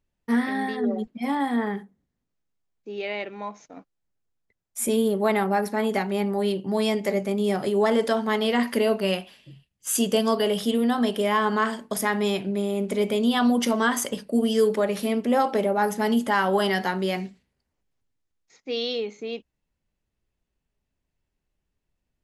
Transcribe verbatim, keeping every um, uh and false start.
en Ah, vivo. mirá. Sí, era hermoso. Sí, bueno, Bugs Bunny también muy, muy entretenido. Igual de todas maneras creo que si tengo que elegir uno me quedaba más, o sea, me, me entretenía mucho más Scooby-Doo, por ejemplo, pero Bugs Bunny estaba bueno también. Sí, sí,